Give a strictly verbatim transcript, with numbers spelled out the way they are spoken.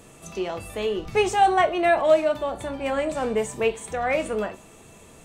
D L C. Be sure to let me know all your thoughts and feelings on this week's stories, and let's